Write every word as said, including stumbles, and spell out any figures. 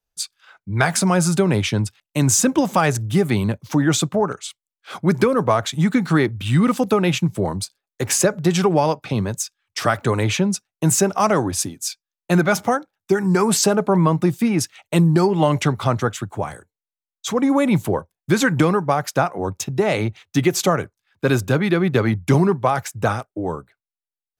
maximizes donations, and simplifies giving for your supporters. With DonorBox, you can create beautiful donation forms, accept digital wallet payments, track donations, and send auto receipts. And the best part? There are no setup or monthly fees and no long-term contracts required. So what are you waiting for? Visit donor box dot org today to get started. That is w w w dot donor box dot org.